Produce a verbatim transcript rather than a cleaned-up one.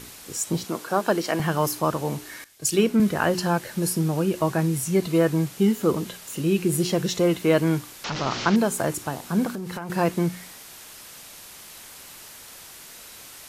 ist nicht nur körperlich eine Herausforderung. Das Leben, der Alltag müssen neu organisiert werden, Hilfe und Pflege sichergestellt werden. Aber anders als bei anderen Krankheiten